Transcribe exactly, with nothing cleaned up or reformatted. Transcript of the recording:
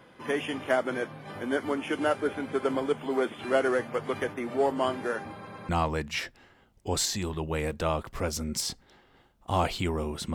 cabinet, and that one should not listen to the mellifluous rhetoric, but look at the warmonger. Knowledge, or sealed away a dark presence. Our heroes